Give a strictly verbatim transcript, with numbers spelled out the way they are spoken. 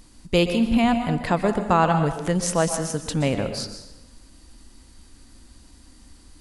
baking pan and cover the bottom with thin slices of tomatoes.